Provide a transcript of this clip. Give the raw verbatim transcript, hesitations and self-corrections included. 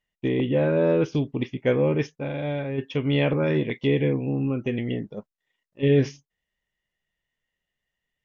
este, ya su purificador está hecho mierda y requiere un mantenimiento. Es,